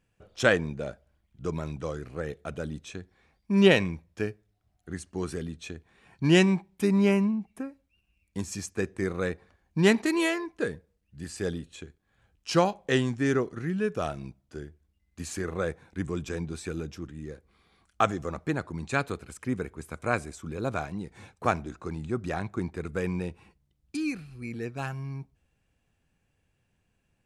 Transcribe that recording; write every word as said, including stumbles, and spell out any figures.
Faccenda? Domandò il re ad Alice. Niente, rispose Alice. Niente, niente? Insistette il re. Niente, niente, disse Alice. Ciò è invero rilevante, disse il re, rivolgendosi alla giuria. Avevano appena cominciato a trascrivere questa frase sulle lavagne quando il coniglio bianco intervenne. Irrilevante.